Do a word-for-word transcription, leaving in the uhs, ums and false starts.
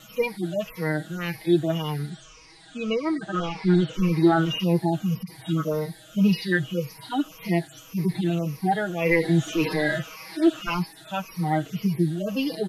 Thank you, lecturer, Matt Abraham. He may remember that from listening to me on the show back in September when he shared his top tips for becoming a better writer and speaker. His past talk smart because the levy of